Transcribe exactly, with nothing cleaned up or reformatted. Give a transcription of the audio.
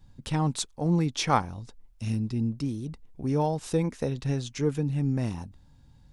Count's only child, and indeed we all think that it has driven him mad.